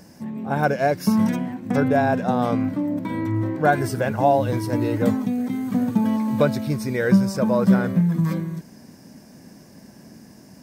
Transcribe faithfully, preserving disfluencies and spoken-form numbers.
I had an ex, her dad um, ran this event hall in San Diego. A bunch of quinceañeras and stuff all the time.